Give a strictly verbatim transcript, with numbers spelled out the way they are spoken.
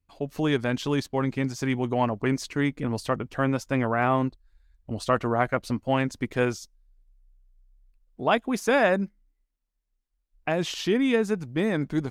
hopefully eventually Sporting Kansas City will go on a win streak and we'll start to turn this thing around and we'll start to rack up some points because, like we said, as shitty as it's been through the